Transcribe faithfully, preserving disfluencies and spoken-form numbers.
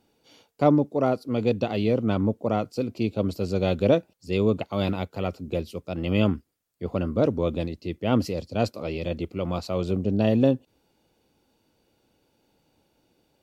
ካብ ምቁራጽ መገዲ ኣየር ናብ ምቁራጽ ስልኪ ከም ዝተዘጋገረ ዘይወግዓውያን ኣካላት ገልጹ ቀኒም እዮም ይኹን እምበር ብወገን ኢትዮጵያ ምስ ኤርትራ ዝተቐየረ ዲፕሎማሲያዊ ዝምድና የለን